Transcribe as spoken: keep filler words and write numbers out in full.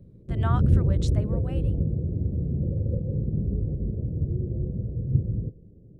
the knock for which they were waiting.